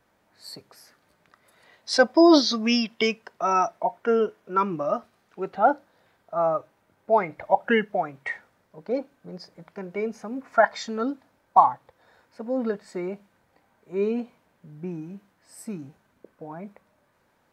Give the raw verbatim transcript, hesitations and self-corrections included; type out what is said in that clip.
six. Suppose we take a octal number with a uh, point, octal point, okay, means it contains some fractional part. Suppose let us say A, B, C point